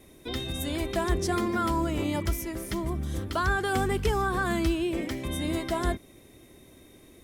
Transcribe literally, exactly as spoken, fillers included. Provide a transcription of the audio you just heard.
Sitaacha mawe ya kusifu bado nikiwa hai. Sita